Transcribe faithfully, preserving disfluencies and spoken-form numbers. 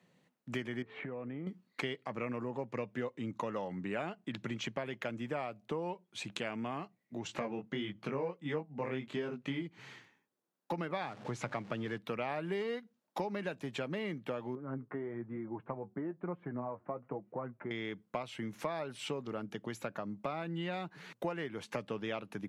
delle elezioni che avranno luogo proprio in Colombia. Il principale candidato si chiama Gustavo Petro. Io vorrei chiederti come va questa campagna elettorale, come l'atteggiamento anche di Gustavo Petro, se non ha fatto qualche passo in falso durante questa campagna, qual è lo stato di arte di